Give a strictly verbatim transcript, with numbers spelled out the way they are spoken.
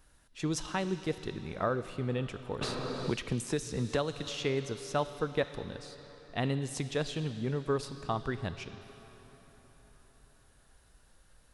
She was highly gifted in the art of human intercourse, which consists in delicate shades of self-forgetfulness and in the suggestion of universal comprehension.